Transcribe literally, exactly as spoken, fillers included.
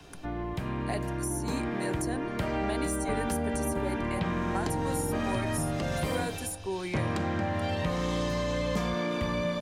At C. Milton, many students participate in multiple sports throughout the school year.